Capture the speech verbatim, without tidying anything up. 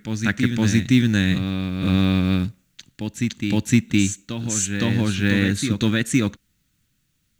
pozitívne, také pozitívne uh, pocity, pocity z toho, že, z toho, že sú to veci, o